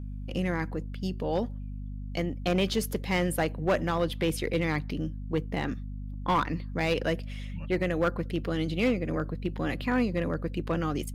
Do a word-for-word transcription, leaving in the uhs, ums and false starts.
interact with people, and and it just depends like what knowledge base you're interacting with them on, right? Like you're going to work with people in engineering, you're going to work with people in accounting, you're going to work with people in all these